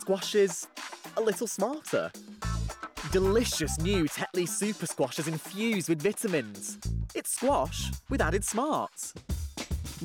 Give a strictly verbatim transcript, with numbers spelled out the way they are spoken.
squashes a little smarter. Delicious new Tetley Super Squash is infused with vitamins. It's squash with added smarts.